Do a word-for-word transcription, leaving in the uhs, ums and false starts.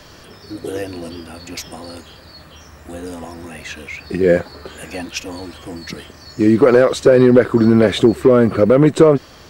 With inland, I've just bothered with the long races. Yeah. Against all the country. Yeah, you've got an outstanding record in the National Flying Club. How many times